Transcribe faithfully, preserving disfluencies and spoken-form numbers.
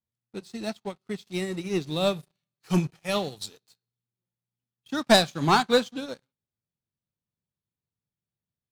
But see, that's what Christianity is. Love compels it. Sure, Pastor Mike, let's do it.